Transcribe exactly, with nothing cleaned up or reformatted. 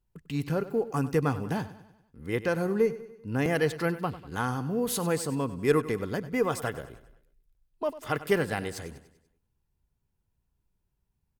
टिथरको अन्त्यमा हुँदा वेटरहरूले नयाँ रेस्टुरेन्टमा लामो समयसम्म मेरो टेबललाई बेवास्ता गरे। म फर्केर जाने छैन।